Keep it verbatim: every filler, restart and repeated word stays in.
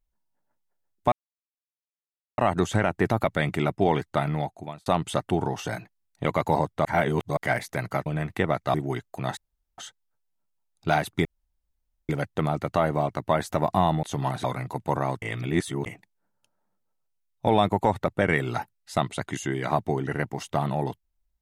Parahdus herätti takapenkillä puolittain nuokkuvan Sampsa Turusen, joka kohottaa häiutukäisten katoinen kevätavivuikkunasta. Lähes pilvettömältä taivaalta paistava aamutsumaisaurinko porauti Emilisjuihin. Ollaanko kohta perillä, Sampsa kysyi ja hapuili repustaan olutta.